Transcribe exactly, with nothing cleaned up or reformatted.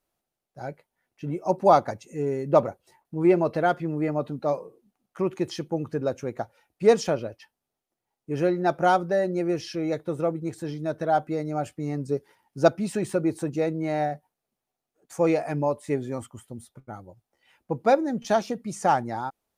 tak? Czyli opłakać. Dobra, mówiłem o terapii, mówiłem o tym, to krótkie trzy punkty dla człowieka. Pierwsza rzecz, jeżeli naprawdę nie wiesz, jak to zrobić, nie chcesz iść na terapię, nie masz pieniędzy, zapisuj sobie codziennie twoje emocje w związku z tą sprawą. Po pewnym czasie pisania